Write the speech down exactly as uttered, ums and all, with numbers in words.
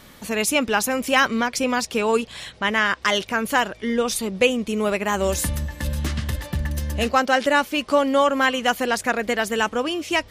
Ceres y en Plasencia, máximas que hoy van a alcanzar los veintinueve grados. En cuanto al tráfico, normalidad en las carreteras de la provincia.